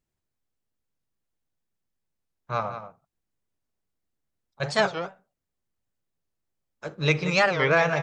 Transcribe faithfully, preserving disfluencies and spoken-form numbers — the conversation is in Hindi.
हाँ। अच्छा। अच्छा। लेकिन यार लेकिन यार मेरा है ना